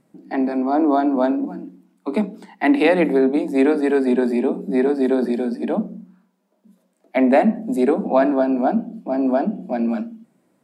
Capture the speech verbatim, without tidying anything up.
and then one one one one. Okay, and here it will be zero zero zero zero zero zero zero zero and then zero one one one one one one one.